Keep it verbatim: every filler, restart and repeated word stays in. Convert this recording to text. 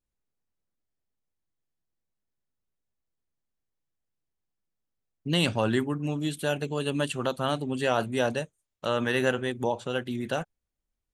नहीं, Hollywood movies तो यार देखो, जब मैं छोटा था ना तो मुझे आज भी याद है, अ, मेरे घर पे एक बॉक्स वाला टीवी था।